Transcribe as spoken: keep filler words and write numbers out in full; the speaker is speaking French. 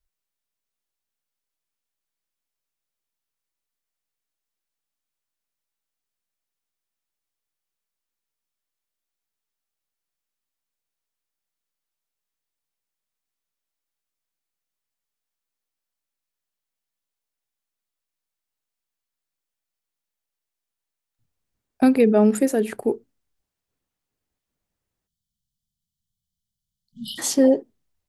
Ok, bah on fait ça du coup. Merci.